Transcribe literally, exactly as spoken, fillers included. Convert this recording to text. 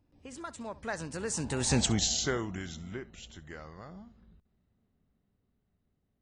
He's much more pleasant to listen to since we sewed his lips together.